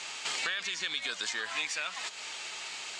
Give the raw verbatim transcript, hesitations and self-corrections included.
Ramsey's gonna be good this year. Think so?